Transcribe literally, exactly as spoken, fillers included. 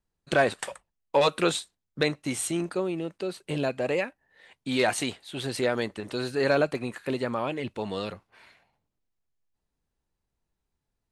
Traes o- otros veinticinco minutos en la tarea y así sucesivamente. Entonces era la técnica que le llamaban el pomodoro.